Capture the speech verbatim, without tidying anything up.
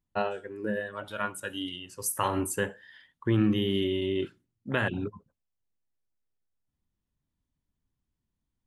la grande maggioranza di sostanze, quindi bello.